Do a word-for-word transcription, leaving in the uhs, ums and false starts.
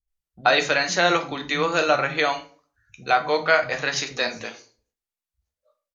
A diferencia de los cultivos de la región, la coca es resistente.